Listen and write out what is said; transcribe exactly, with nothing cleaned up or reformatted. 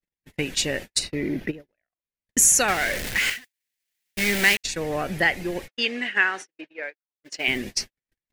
feature to be aware of. So you make sure that your in-house video content